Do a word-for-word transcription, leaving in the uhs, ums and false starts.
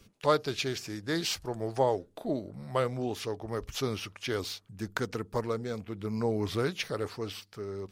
toate aceste idei se promovau cu mai mult sau cu mai puțin succes de către Parlamentul din nouăzeci, care a fost